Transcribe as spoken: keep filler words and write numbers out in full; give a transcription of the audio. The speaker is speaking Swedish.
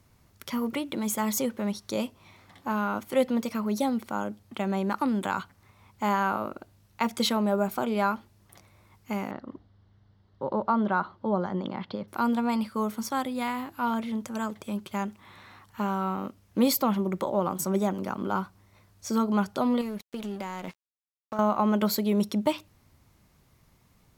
kanske brydde mig så här supermycket. Uh, förutom att jag kanske jämförde mig med andra. Uh, eftersom jag började följa uh, och, och andra ålänningar. Typ. Andra människor från Sverige. Ja, runt överallt egentligen. Uh, men just de som bodde på Åland som var jämngamla. Så såg man att de la ut bilder. Och ja, men de såg ju mycket bättre.